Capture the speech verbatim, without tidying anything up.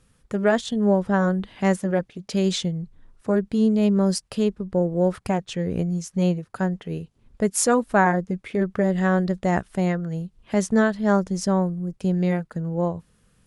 The Russian wolfhound has a reputation for being a most capable wolf catcher in his native country, but so far the purebred hound of that family has not held his own with the American wolf.